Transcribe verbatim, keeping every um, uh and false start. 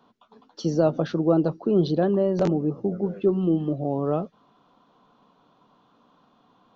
kizafasha u Rwanda kwinjira neza mu bihugu byo mu Muhora